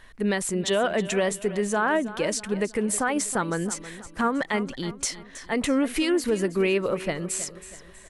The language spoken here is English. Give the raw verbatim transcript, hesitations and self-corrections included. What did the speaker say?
The messenger addressed the desired guest with the concise summons, "Come and eat," and to refuse was a grave offense.